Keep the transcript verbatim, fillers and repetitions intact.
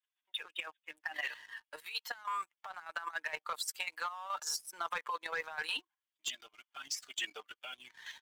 udział w tym panelu. Witam pana Adama Gajkowskiego z Nowej Południowej Walii. Dzień dobry Państwu, dzień dobry Pani.